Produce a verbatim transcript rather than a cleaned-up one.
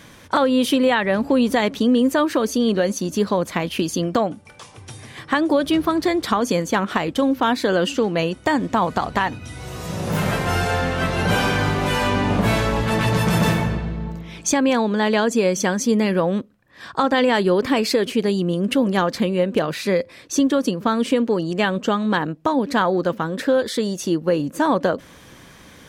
奥伊叙利亚人呼吁在平民遭受新一轮袭击后采取行动。韩国军方称朝鲜向海中发射了数枚弹道导弹。下面我们来了解详细内容。澳大利亚犹太社区的一名重要成员表示，新州警方宣布一辆装满爆炸物的房车是一起伪造的